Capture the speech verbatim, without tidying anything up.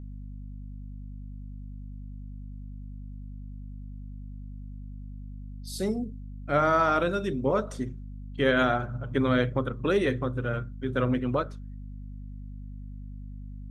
Sim, a arena de bot, que é a, a que não é contra player, é contra literalmente um bot,